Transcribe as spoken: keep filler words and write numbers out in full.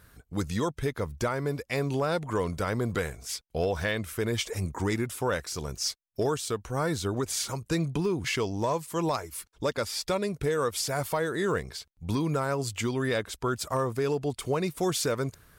with your pick of diamond and lab-grown diamond bands, all hand-finished and graded for excellence. Or surprise her with something blue she'll love for life, like a stunning pair of sapphire earrings. Blue Nile's jewelry experts are available twenty-four seven